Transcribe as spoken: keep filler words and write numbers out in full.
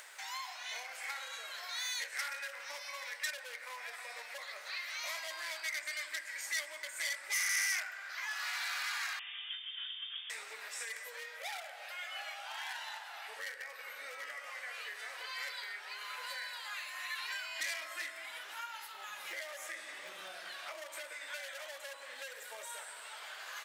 it's hotter than, it's hotter than a mother on a getaway car in this motherfucker. All the real niggas in this bitch can see a woman saying, what? Women say, for real, y'all looking good. Where y'all going after this? Y'all look good, man. What's that? K L C. K L C. I want to tell these ladies, I want to talk to these ladies for a second.